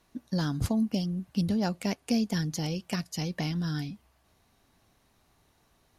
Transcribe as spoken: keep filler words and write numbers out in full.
南豐徑見到有雞雞蛋仔格仔餅賣